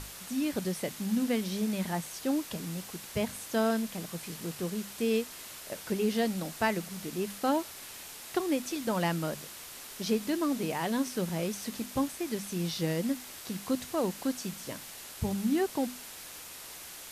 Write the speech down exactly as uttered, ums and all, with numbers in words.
dire de cette nouvelle génération qu'elle n'écoute personne, qu'elle refuse l'autorité, que les jeunes n'ont pas le goût de l'effort. Qu'en est-il dans la mode? J'ai demandé à Alain Soreille ce qu'il pensait de ces jeunes qu'il côtoie au quotidien. Pour mieux comprendre